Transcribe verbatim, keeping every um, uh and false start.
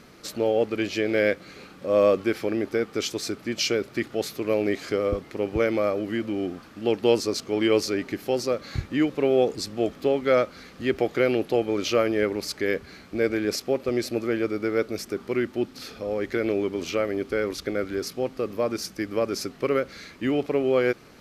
Određene deformitete što se tiče tih posturalnih problema u vidu lordoza, skolioza i kifoza i upravo zbog toga je pokrenuto obeležavanje Evropske nedelje sporta. Mi smo dve hiljade devetnaeste. prvi put krenuli u obeležavanje te Evropske nedelje sporta, dvadesete i dvadeset prve i upravo je